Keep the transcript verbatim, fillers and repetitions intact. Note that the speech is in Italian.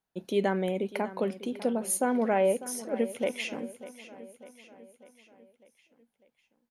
Uniti d'America col titolo Samurai X Reflection.